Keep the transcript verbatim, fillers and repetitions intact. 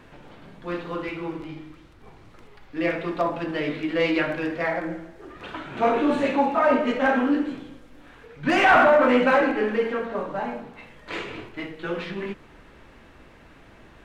Pour être trop dégourdi. L'air tout empené, puis l'œil un peu terne. Quand tous ses copains étaient abrutis. Mais avant le réveil, le mettions de corbeille. C'était joli.